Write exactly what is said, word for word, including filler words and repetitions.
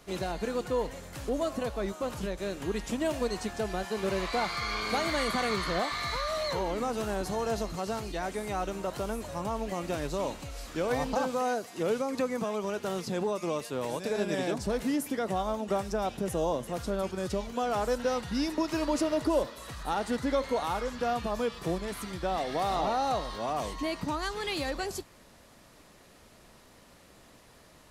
그리고 또 오 번 트랙과 육 번 트랙은 우리 준영 군이 직접 만든 노래니까 많이 많이 사랑해주세요. 어, 얼마 전에 서울에서 가장 야경이 아름답다는 광화문 광장에서 여인들과 아하. 열광적인 밤을 보냈다는 제보가 들어왔어요. 어떻게 된 일이죠? 저희 비스트가 광화문 광장 앞에서 사천여 분의 정말 아름다운 미인분들을 모셔놓고 아주 뜨겁고 아름다운 밤을 보냈습니다. 와우. 와우. 와우. 네, 광화문을 열광시